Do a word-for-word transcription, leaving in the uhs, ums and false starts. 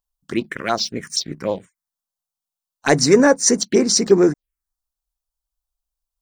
прекрасных цветов. А двенадцать персиковых